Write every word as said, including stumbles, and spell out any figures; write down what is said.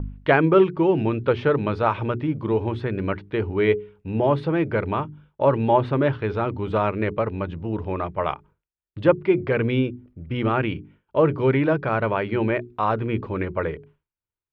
Campbell को मुंतशर मज़ाहमती ग्रोहों से निमटते हुए मौसम गर्मा और मौसम ख़िज़ां गुजारने पर मजबूर होना पड़ा, जबकि गर्मी, बीमारी और गोरिला कार्रवाइयों में आदमी खोने पड़े।